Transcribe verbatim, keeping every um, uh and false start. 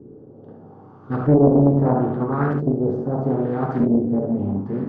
La probabilità di trovarsi due stati alleati militarmente